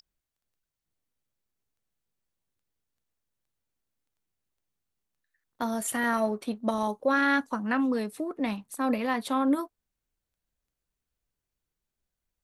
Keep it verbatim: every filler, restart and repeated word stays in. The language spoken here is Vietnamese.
Ờ, xào thịt bò qua khoảng năm mười phút này, sau đấy là cho nước